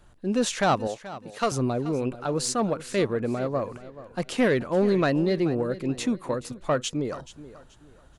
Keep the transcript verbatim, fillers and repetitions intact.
In this travel, because of my wound, I was somewhat favored in my load. I carried only my knitting work and two quarts of parched meal.